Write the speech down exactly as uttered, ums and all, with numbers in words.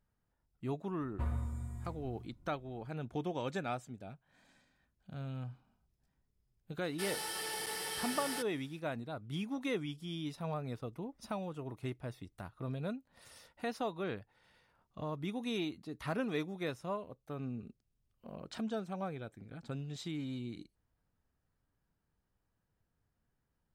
요구를 하고 있다고 하는 보도가 어제 나왔습니다. 어, 그러니까 이게 한반도의 위기가 아니라 미국의 위기 상황에서도 상호적으로 개입할 수 있다. 그러면은 해석을 어, 미국이 이제 다른 외국에서 어떤 어, 참전 상황이라든가 전시